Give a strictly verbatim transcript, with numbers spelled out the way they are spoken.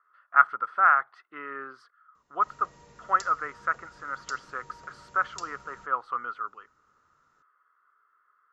after the fact is, what's the point of a second Sinister Six, especially if they fail so miserably?